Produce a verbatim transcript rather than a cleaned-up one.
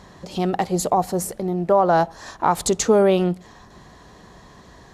him at his office in Ndola after touring